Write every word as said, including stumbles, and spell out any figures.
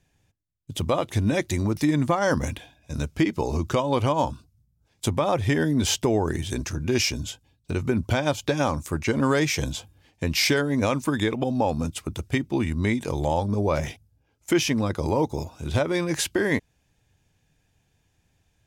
It's about connecting with the environment and the people who call it home. It's about hearing the stories and traditions that have been passed down for generations and sharing unforgettable moments with the people you meet along the way. Fishing like a local is having an experience